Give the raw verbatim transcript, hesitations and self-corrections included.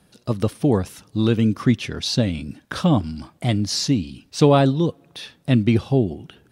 of the fourth living creature, saying, Come and see. So I looked, and behold,